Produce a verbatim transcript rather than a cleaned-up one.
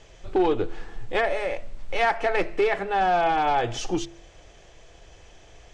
toda. É, é, é aquela eterna discussão